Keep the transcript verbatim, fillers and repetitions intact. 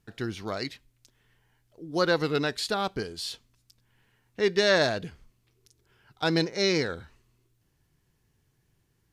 characters right, whatever the next stop is. Hey, Dad, I'm an heir.